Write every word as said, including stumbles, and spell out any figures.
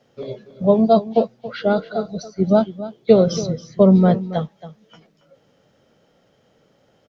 ngombwa ko ushaka gusiba byose (formatter)